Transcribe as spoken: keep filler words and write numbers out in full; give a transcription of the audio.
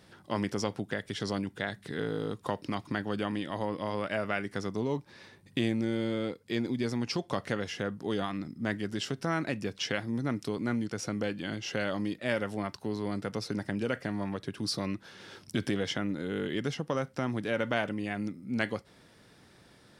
amit az apukák és az anyukák kapnak meg, vagy ami, ahol, ahol elválik ez a dolog. Én, én úgy érzem, hogy sokkal kevesebb olyan megjegyzés, vagy talán egyet se, nem, tudom, nem jut eszembe egy se, ami erre vonatkozóan, tehát az, hogy nekem gyerekem van, vagy hogy huszonöt évesen édesapa lettem, hogy erre bármilyen negatív